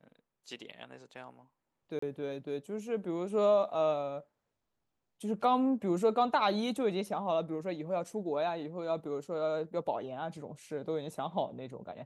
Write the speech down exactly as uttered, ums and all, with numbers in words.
几点，类似这样吗？对对对，就是比如说呃，就是刚比如说刚大一就已经想好了，比如说以后要出国呀，以后要比如说要要保研啊这种事都已经想好的那种感觉。